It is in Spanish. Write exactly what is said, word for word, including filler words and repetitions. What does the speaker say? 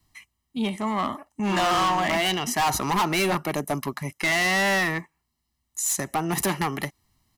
Y es como, no, güey. Bueno, o sea, somos amigos, pero tampoco es que sepan nuestros nombres.